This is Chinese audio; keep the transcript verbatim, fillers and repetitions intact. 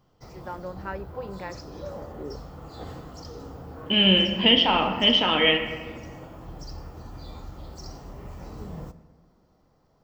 当中它不应该属于宠物。嗯，很少很少人。